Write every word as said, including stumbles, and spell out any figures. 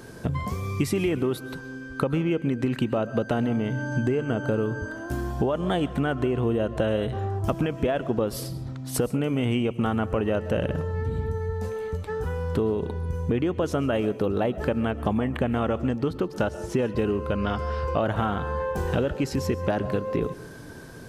इसीलिए दोस्त, कभी भी अपनी दिल की बात बताने में देर ना करो, वरना इतना देर हो जाता है अपने प्यार को बस सपने में ही अपनाना पड़ जाता है। तो वीडियो पसंद आई हो तो लाइक करना, कमेंट करना और अपने दोस्तों के साथ शेयर ज़रूर करना। और हाँ, अगर किसी से प्यार करते हो